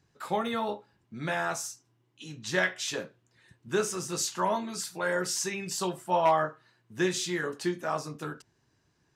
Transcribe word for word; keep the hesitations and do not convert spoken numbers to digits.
corneal mass ejection. This is the strongest flare seen so far this year of two thousand thirteen.